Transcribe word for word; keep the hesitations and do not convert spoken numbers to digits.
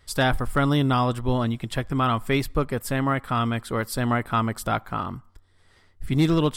Staff are friendly and knowledgeable, and you can check them out on Facebook at Samurai Comics or at samurai comics dot com. If you need a little